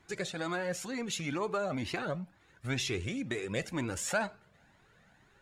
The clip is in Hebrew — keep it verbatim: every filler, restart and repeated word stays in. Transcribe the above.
מוזיקה של המאה ה-עשרים שהיא לא באה משם, ושהיא באמת מנסה